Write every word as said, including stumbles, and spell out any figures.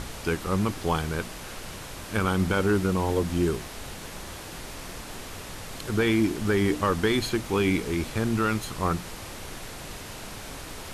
on the planet, and I'm better than all of you. They, they are basically a hindrance on